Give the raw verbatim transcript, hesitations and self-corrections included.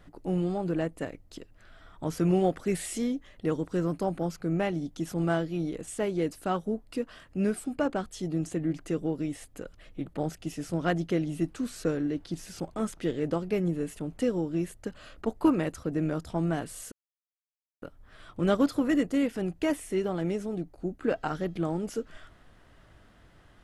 au moment de l'attaque. En ce moment précis, les représentants pensent que Malik et son mari Sayed Farouk ne font pas partie d'une cellule terroriste. Ils pensent qu'ils se sont radicalisés tout seuls et qu'ils se sont inspirés d'organisations terroristes pour commettre des meurtres en masse. On a retrouvé des téléphones cassés dans la maison du couple à Redlands.